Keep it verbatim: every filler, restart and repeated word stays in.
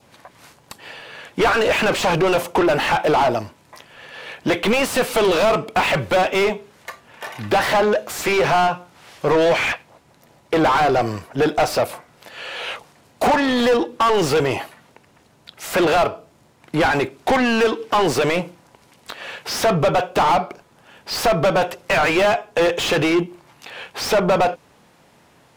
يعني احنا بشاهدونا في كل انحاء العالم. الكنيسة في الغرب احبائي دخل فيها روح العالم للأسف. كل الأنظمة في الغرب، يعني كل الأنظمة سببت تعب، سببت إعياء شديد، سببت